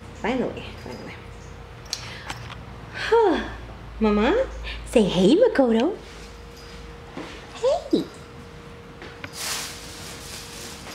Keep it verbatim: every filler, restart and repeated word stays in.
Finally, finally. Huh. Mama, say hey, Makoto. Hey.